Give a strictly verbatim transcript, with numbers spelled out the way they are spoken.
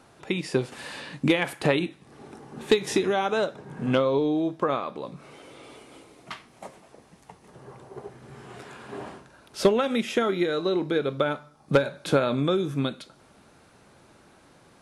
piece of gaff tape, fix it right up, no problem. So let me show you a little bit about that uh, movement